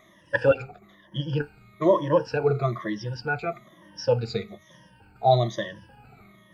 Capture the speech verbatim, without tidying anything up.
I feel like you, you know what you know what set would have gone crazy in this matchup? Sub disable. All I'm saying.